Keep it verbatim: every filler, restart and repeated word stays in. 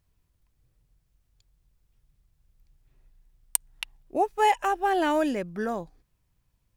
Woƒe aʋalawo le blɔ.